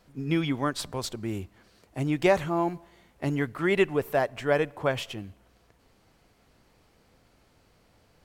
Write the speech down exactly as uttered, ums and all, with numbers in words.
knew you weren't supposed to be. And you get home and you're greeted with that dreaded question.